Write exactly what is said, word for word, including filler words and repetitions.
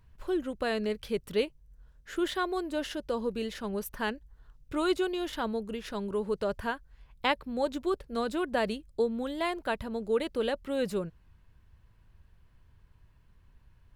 ফল রূপায়ণের ক্ষেত্রে সুসামঞ্জস্য তহবিল সংস্থান, প্রয়োজনীয় সামগ্রী সংগ্রহ তথা এক মজবুত নজরদারি ও মূল্যায়ন কাঠামো গড়ে তোলা প্রয়োজন।